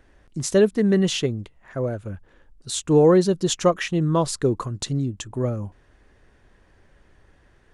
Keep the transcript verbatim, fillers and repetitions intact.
Instead of diminishing, however, the stories of destruction in Moscow continued to grow.